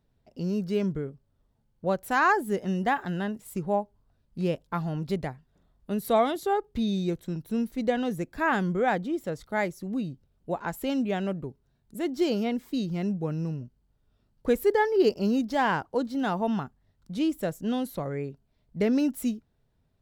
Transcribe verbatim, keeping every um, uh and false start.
enyigye mber. Wɔtaa dze nda anan si hɔ yɛ ahomgyeda. Nsɔrensɔr pii yɛ tuntum fi da no dze kaa mber a Jesus Christ wui wɔ asɛnnua no do dze gyee hɛn fii hɛn bɔn no mu. Kwasida no yɛ enyigye a ogyina hɔ ma Jesus no nsɔree. Dɛm nti